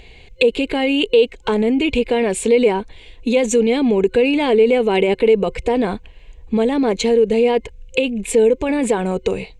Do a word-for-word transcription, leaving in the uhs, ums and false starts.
एकेकाळी एक आनंदी ठिकाण असलेल्या या जुन्या मोडकळीला आलेल्या वाड्याकडे बघताना मला माझ्या हृदयात एक जडपणा जाणवतोय.